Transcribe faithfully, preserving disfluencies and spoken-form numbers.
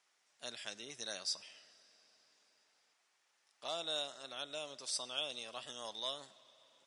الحديث لا يصح. قال العلامة الصنعاني رحمه الله: